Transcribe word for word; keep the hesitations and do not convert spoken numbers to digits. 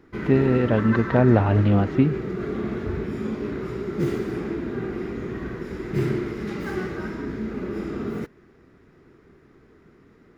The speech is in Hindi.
रंग का लाल निवासी